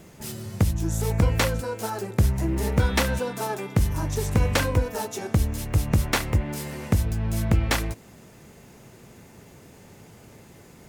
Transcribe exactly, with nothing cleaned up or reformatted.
Just so confused about it, and in my fears about it, I just can't do without you.